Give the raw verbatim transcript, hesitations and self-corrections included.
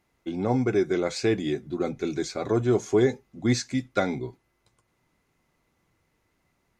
El nombre de la serie durante el desarrollo fue "Whiskey Tango".